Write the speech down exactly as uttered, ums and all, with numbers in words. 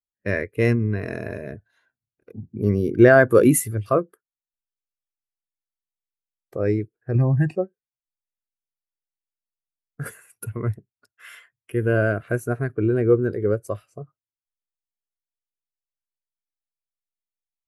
آآ كان يعني لاعب رئيسي في الحرب؟ طيب هل هو هتلر؟ تمام. كده حاسس إن إحنا كلّنا جاوبنا الإجابات صح، صح؟